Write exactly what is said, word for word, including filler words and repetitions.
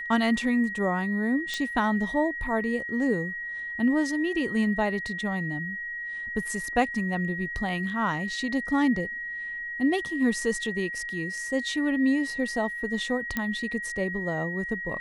On entering the drawing-room, she found the whole party at loo, and was immediately invited to join them. But suspecting them to be playing high, she declined it, and making her sister the excuse, said she would amuse herself for the short time she could stay below with a book.